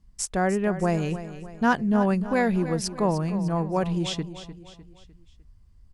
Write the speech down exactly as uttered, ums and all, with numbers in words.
started away, not knowing where he was going nor what he should do.